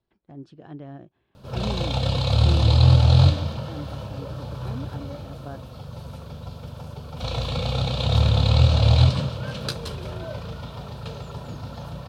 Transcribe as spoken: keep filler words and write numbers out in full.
Dan jika Anda ingin Anda dapat